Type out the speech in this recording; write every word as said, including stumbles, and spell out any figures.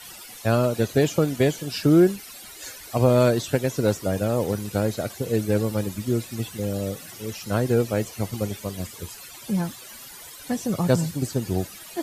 Ja, das wäre schon, wäre schon schön, aber ich vergesse das leider und da ich aktuell selber meine Videos nicht mehr so schneide, weiß ich noch immer nicht, wann was ist. Ja, das ist in Ordnung. Das ist ein bisschen doof.